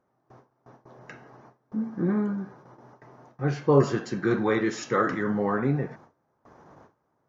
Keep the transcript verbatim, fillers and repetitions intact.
Mm-hmm. I suppose it's a good way to start your morning. If